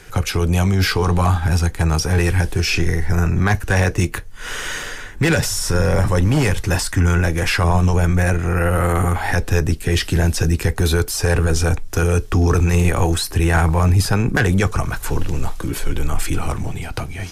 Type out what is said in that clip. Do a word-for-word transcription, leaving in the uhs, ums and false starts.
kapcsolódni a műsorba, ezeken az elérhetőségeken megtehetik. Mi lesz, vagy miért lesz különleges a november hetedike és kilencedike között szervezett turné Ausztriában, hiszen elég gyakran megfordulnak külföldön a filharmónia tagjai.